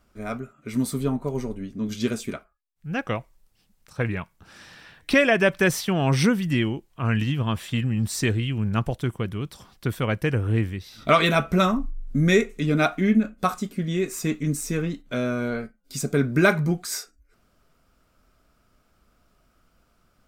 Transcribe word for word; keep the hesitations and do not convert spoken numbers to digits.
agréable. Je m'en souviens encore aujourd'hui, donc je dirais celui-là. D'accord, très bien. Quelle adaptation en jeu vidéo, un livre, un film, une série ou n'importe quoi d'autre, te ferait-elle rêver ? Alors, il y en a plein, mais il y en a une particulière, c'est une série euh, qui s'appelle Black Books.